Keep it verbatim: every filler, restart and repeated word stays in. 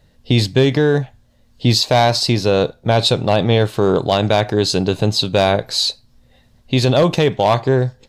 He's bigger, he's fast, he's a matchup nightmare for linebackers and defensive backs. He's an okay blocker,